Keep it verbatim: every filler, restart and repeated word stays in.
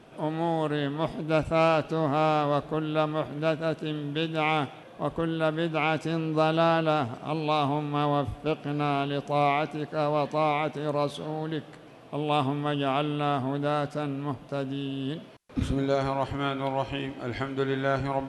الأمور محدثاتها وكل محدثة بدعة وكل بدعة ضلالة. اللهم وفقنا لطاعتك وطاعة رسولك، اللهم اجعلنا هداة مهتدين. بسم الله الرحمن الرحيم. الحمد لله رب